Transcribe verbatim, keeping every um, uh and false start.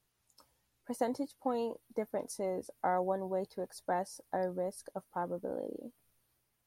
Percentage point differences are one way to express a risk of probability.